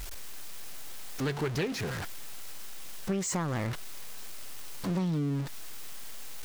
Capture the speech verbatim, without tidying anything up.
Liquidator. Reseller. Lien.